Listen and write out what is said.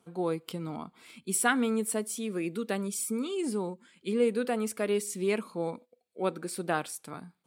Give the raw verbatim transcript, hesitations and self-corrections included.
дорогое кино. И сами инициативы, идут они снизу или идут они скорее сверху от государства?